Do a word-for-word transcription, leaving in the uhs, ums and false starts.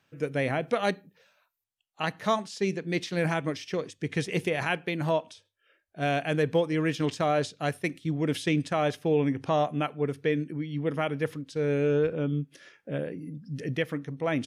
that they had. But I I can't see that Michelin had much choice, because if it had been hot uh, and they bought the original tyres, I think you would have seen tyres falling apart, and that would have been, you would have had a different uh, um, uh, a different complaint.